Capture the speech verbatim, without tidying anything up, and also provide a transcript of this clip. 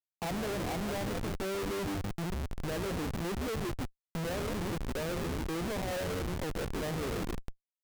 anderen Angaben zufolge die Quelle des Mittels ist nördlich des Berges Oberhausen oder Flachhöhe.